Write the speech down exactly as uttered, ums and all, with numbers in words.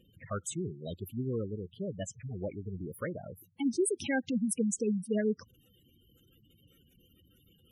cartoon. Like, if you were a little kid, that's kind of what you're going to be afraid of. And he's a character who's going to stay very